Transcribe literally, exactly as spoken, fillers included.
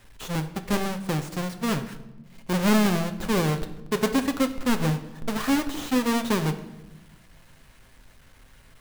She had become Thurston's wife, and her mind toiled with the difficult problem of how to shield Angelic